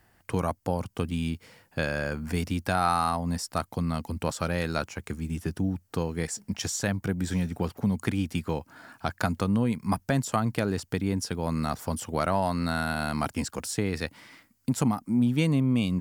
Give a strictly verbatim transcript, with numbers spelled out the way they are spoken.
tuo rapporto di eh, verità, onestà con, con tua sorella, cioè che vi dite tutto, che c'è sempre bisogno di qualcuno critico accanto a noi, ma penso anche alle esperienze con Alfonso Cuarón, Martin Scorsese. Insomma, mi viene in mente